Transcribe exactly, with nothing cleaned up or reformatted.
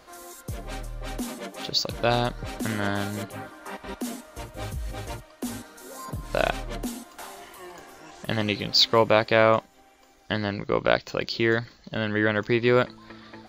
Just like that, and then that. And then you can scroll back out, and then go back to like here, and then rerun or preview it.